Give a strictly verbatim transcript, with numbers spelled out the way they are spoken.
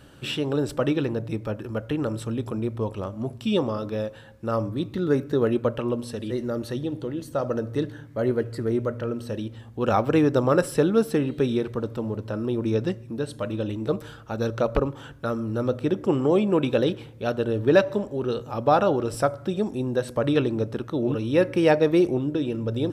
விஷயங்களின் ஸ்படிகலிங்கத்தை பற்றி நாம் சொல்லிக்கொண்டே போகலாம். முக்கியமாக நாம் வீட்டில் வைத்து வழிபட்டாலும் சரி, நாம் செய்யும் தொழில் ஸ்தாபனத்தில் வழி வச்சு வழிபட்டாலும் சரி, ஒரு அபரிவிதமான செல்வ செழிப்பை ஏற்படுத்தும் ஒரு தன்மையுடையது இந்த ஸ்படிகலிங்கம். அதற்கப்புறம் நாம் நமக்கு இருக்கும் நோய் நொடிகளை அதை விளக்கும் ஒரு அபார ஒரு சக்தியும் இந்த ஸ்படிகலிங்கத்திற்கு ஒரு இயற்கையாகவே உண்டு என்பதையும்